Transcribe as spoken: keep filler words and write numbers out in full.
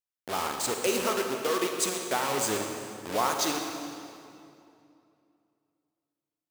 live. So eight hundred thirty-two thousand watching